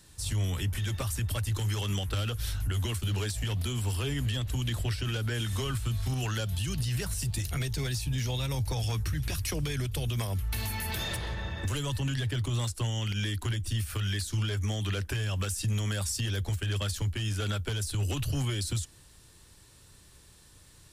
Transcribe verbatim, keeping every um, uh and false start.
Et puis de par ses pratiques environnementales, le golfe de Bressuire devrait bientôt décrocher le label Golfe pour la biodiversité. Un météo à l'issue du journal encore plus perturbé le temps demain. Vous l'avez entendu il y a quelques instants, les collectifs Les Soulèvements de la Terre, Bassine Non Merci et la Confédération Paysanne appellent à se retrouver ce soir.